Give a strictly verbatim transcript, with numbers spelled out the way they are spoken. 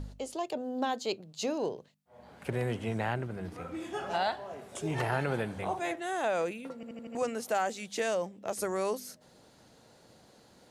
It's like a magic jewel. Do you need a hand with anything? Huh? Do you need a hand with anything? Oh, babe, no. You won the stars, you chill. That's the rules.